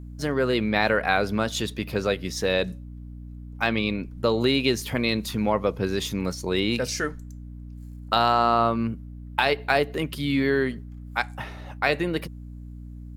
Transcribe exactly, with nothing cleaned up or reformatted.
doesn't really matter as much just because, like you said, I mean, the league is turning into more of a positionless league. That's true. Um, I I think you're, I, I think the